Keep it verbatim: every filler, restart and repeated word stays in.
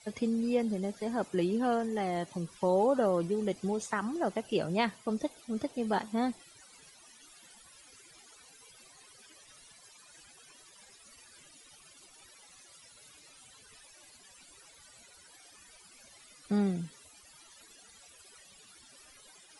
Ở thiên nhiên thì nó sẽ hợp lý hơn là thành phố đồ du lịch mua sắm rồi các kiểu nha, không thích không thích như vậy ha. Ừ.